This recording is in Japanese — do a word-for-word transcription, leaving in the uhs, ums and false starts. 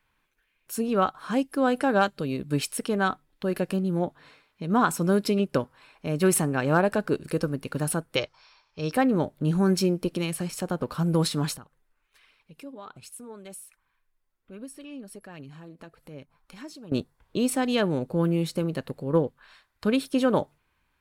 次は俳句はいかがというぶしつけな問いかけにも、えまあそのうちにと、えー、ジョイさんが柔らかく受け止めてくださって、えー、いかにも日本人的な優しさだと感動しました。えー、今日は質問です。ウェブスリー の世界に入りたくて、手始めにイーサリアムを購入してみたところ、取引所の